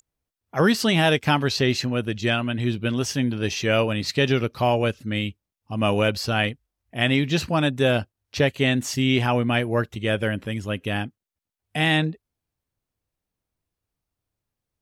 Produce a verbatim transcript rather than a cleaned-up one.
I recently had a conversation with a gentleman who's been listening to the show, and he scheduled a call with me on my website, and he just wanted to check in, see how we might work together and things like that. And